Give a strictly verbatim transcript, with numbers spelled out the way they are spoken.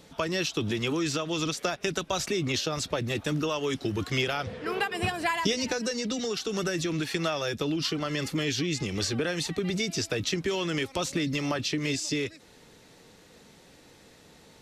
Понять, что для него из-за возраста это последний шанс поднять над головой Кубок мира. Я никогда не думал, что мы дойдем до финала. Это лучший момент в моей жизни. Мы собираемся победить и стать чемпионами в последнем матче Месси.